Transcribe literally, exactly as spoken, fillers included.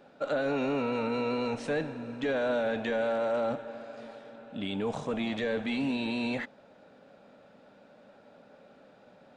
ثجاجا لنخرج به